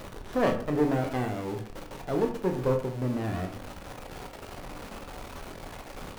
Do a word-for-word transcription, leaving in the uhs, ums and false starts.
Thread under my eye. I looked for the book of the night.